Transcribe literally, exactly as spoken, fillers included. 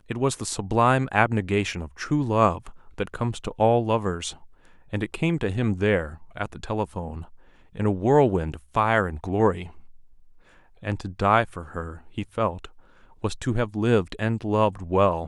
It was the sublime abnegation of true love that comes to all lovers, and it came to him there, at the telephone, in a whirlwind of fire and glory. And to die for her, he felt, was to have lived and loved well.